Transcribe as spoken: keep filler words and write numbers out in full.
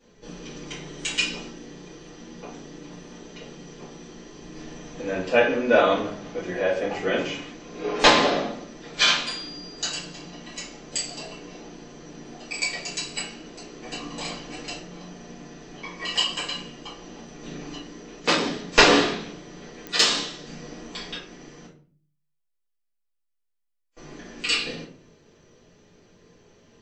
And then tighten them down with your half inch wrench.